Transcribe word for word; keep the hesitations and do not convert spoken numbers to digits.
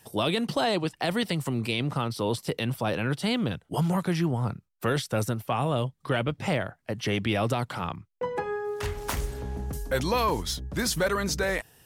Plug and play with everything from game consoles to in-flight entertainment. What more could you want? First doesn't follow. Grab a pair at J B L dot com. At Lowe's, this Veterans Day,